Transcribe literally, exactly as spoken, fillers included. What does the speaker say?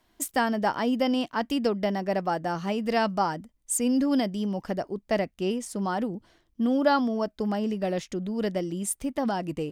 ಪಾಕಿಸ್ತಾನದ ಐದನೇ ಅತಿದೊಡ್ಡ ನಗರವಾದ ಹೈದರಾಬಾದ್, ಸಿಂಧೂ ನದಿ ಮುಖದ ಉತ್ತರಕ್ಕೆ ಸುಮಾರು ನೂರ ಮೂವತ್ತು ಮೈಲಿಗಳಷ್ಟು ದೂರದಲ್ಲಿ ಸ್ಥಿತವಾಗಿದೆ.